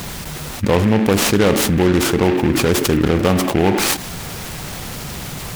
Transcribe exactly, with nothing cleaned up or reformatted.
Должно поощряться более широкое участие гражданского общества